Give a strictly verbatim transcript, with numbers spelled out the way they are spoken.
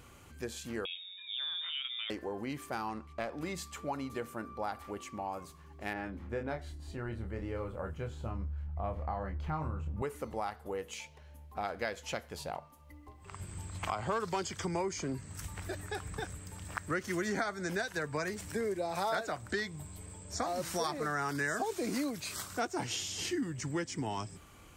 this year, where we found at least twenty different black witch moths, and the next series of videos are just some of our encounters with the black witch. Uh, guys, check this out. I heard a bunch of commotion. Ricky, what do you have in the net there, buddy? Dude, I had, that's a big something uh, flopping around there. Something huge. That's a huge witch moth.